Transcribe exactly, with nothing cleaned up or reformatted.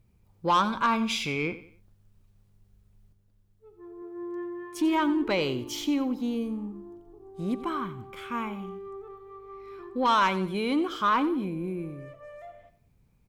王安石。江北秋阴一半开，晚云寒雨